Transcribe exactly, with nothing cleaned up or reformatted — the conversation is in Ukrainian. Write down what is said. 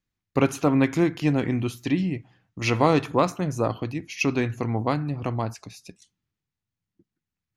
Представники кіноіндустрії вживають власних заходів щодо інформування громадськості.